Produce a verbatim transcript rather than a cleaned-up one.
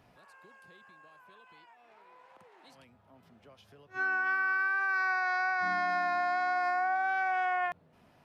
That's good keeping by Philippi. He's going on from Josh Philippi.